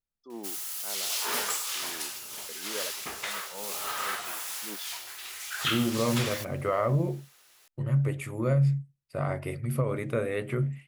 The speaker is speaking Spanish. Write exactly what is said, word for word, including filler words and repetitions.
tú a la a tu vida, la que sea mejor, perfecto, incluso. Uh, bro, mira, o sea, yo hago unas pechugas, o sea, que es mi favorita de hecho,